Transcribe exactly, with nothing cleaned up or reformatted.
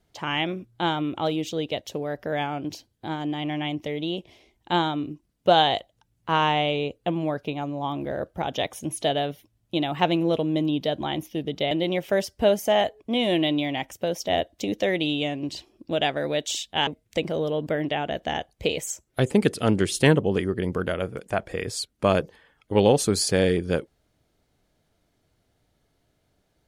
time. Um, I'll usually get to work around uh, nine or nine thirty, um, but I am working on longer projects instead of, you know, having little mini deadlines through the day. And in your first post at noon and your next post at two thirty and whatever, which I think a little burned out at that pace. I think it's understandable that you were getting burned out at that pace, but I will also say that